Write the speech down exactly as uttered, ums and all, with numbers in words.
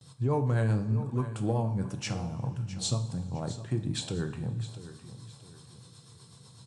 The old man looked long at the child, and something like pity stirred him.